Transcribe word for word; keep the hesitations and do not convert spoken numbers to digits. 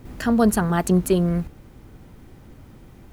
ข้างบนสั่งมาจริงๆ